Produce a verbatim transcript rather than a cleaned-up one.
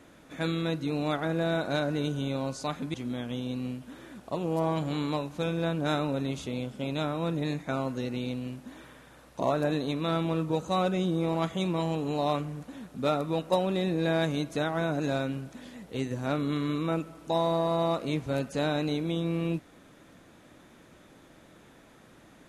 محمد وعلى آله وصحبه أجمعين. اللهم اغفر لنا ولشيخنا وللحاضرين. قال الإمام البخاري رحمه الله: باب قول الله تعالى: إذ همت طائفتان منكم